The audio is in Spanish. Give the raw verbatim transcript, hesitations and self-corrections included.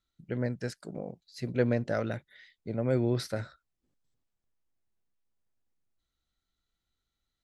Simplemente es como simplemente hablar y no me gusta.